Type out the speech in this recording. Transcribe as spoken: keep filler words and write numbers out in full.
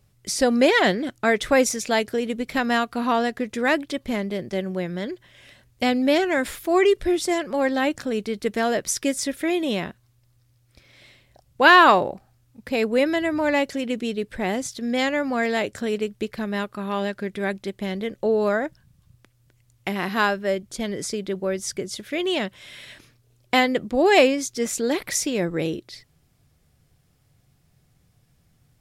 So men are twice as likely to become alcoholic or drug dependent than women, and men are forty percent more likely to develop schizophrenia. Wow! Okay, women are more likely to be depressed, men are more likely to become alcoholic or drug dependent or have a tendency towards schizophrenia. And boys' dyslexia rate